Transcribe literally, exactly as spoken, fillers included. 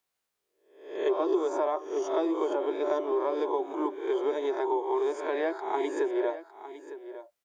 Aipatu bezala, Euskadiko txapelketan lurraldeko klub ezberdinetako ordezkariak aritzen dira.